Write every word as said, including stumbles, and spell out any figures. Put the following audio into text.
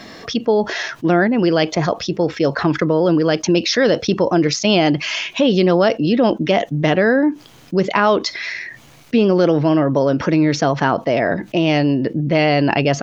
People learn, and we like to help people feel comfortable, and we like to make sure that people understand, hey, you know what? You don't get better without being a little vulnerable and putting yourself out there. And then I guess